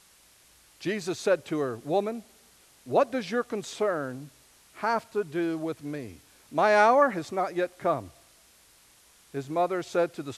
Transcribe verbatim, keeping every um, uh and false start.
Jesus said to her, "Woman, what does your concern have to do with me? My hour has not yet come." His mother said to the